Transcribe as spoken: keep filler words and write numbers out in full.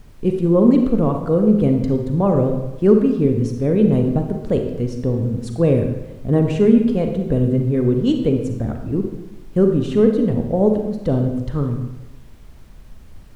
If you'll only put off going again till tomorrow, he'll be here this very night about the plate they stole in the square, and I'm sure you can't do better than hear what he thinks about you. He'll be sure to know all that was done at the time."